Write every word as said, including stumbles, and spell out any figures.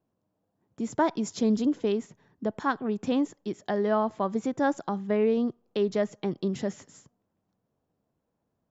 Despite its changing face, the park retains its allure for visitors of varying ages and interests